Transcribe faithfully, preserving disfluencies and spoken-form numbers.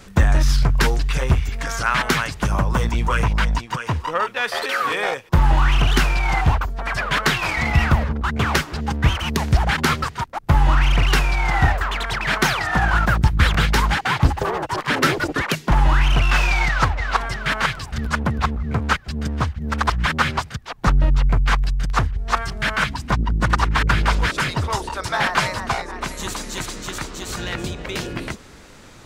That's okay, cause I don't like y'all anyway. Anyway, you heard that shit? Yeah.